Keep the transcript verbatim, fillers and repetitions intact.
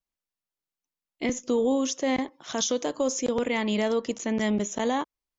Ez dugu uste jasotako zigorrean iradokitzen den bezala